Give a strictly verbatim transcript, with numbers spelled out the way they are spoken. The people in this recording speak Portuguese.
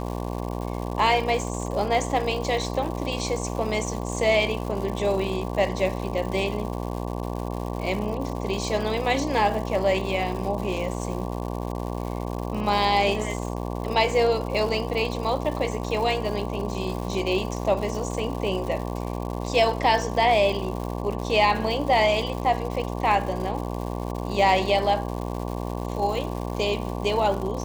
Ai, mas honestamente eu acho tão triste esse começo de série, quando o Joey perde a filha dele. É muito triste, eu não imaginava que ela ia morrer assim. Mas, mas eu, eu lembrei de uma outra coisa que eu ainda não entendi direito, talvez você entenda, que é o caso da Ellie, porque a mãe da Ellie estava infectada, não? E aí ela foi, teve, deu à luz,